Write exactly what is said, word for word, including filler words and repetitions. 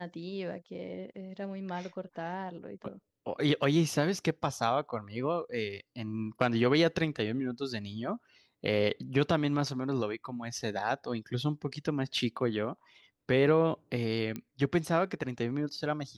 alternativa, que era muy malo cortarlo y todo. Oye, oye, ¿y sabes qué pasaba conmigo? Eh, en, cuando yo veía treinta y un minutos de niño, eh, yo también más o menos lo vi como esa edad, o incluso un poquito más chico yo, pero eh, yo pensaba que treinta y un minutos era mexicano.